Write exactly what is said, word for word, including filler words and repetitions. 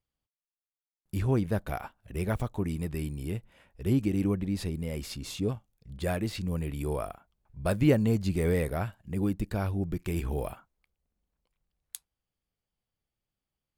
Ihũa ithaka rĩ gabakũri-inĩ thĩiniĩ rĩigĩrĩirwo ndirica-inĩ ya icicio nja rĩcinwo nĩ riũa. Mbathia nĩ njige wega nĩguo itikahumbĩke ihũa.